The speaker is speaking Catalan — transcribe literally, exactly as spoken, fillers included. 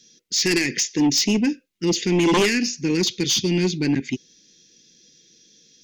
serà extensiva als familiars de les persones beneficiàries.